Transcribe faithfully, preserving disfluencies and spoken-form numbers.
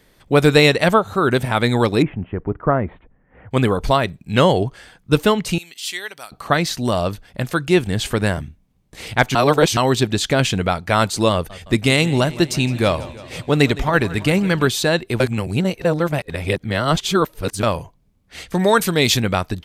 whether they had ever heard of having a relationship with Christ. When they replied no, the film team shared about Christ's love and forgiveness for them. After hours of discussion about God's love, the gang let the team go. When they departed, the gang members said, "For more information about the